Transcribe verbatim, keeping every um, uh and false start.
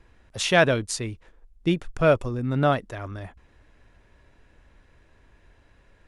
A shadowed sea, deep purple in the night down there.